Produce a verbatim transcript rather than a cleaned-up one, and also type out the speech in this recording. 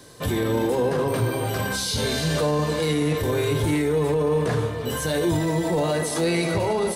叫成功的背后，不知有偌多苦。